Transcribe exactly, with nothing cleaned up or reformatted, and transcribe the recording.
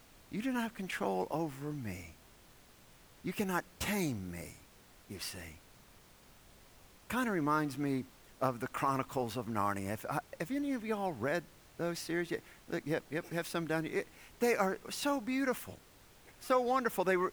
You do not have control over me. You cannot tame me, you see. Kind of reminds me of the Chronicles of Narnia. Have, have any of you all read those series? Yep, yep, yep, have some down here. It, they are so beautiful, so wonderful. They were